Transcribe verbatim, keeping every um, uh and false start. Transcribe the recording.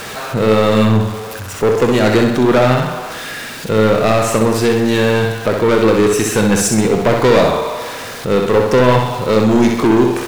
sportovní agentura a samozřejmě takovéhle věci se nesmí opakovat. Proto můj klub